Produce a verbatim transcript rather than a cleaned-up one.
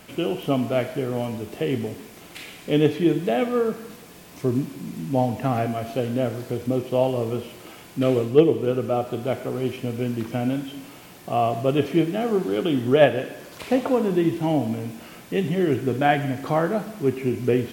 Still some back there on the table. And if you've never, for a long time, I say never, because most all of us know a little bit about the Declaration of Independence, uh, but if you've never really read it, take one of these home. And in here is the Magna Carta, which was based